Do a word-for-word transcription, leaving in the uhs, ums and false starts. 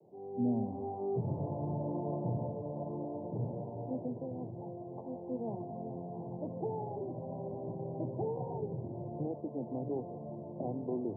Message of my daughter, Anne Boleyn.